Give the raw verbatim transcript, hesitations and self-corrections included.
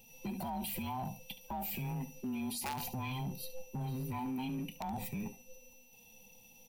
Gulfport, Auckland, New South Wales was the named author.